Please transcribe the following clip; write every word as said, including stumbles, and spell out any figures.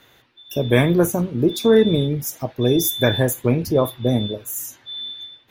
Kabanglasan literally means a place that has plenty of banglas.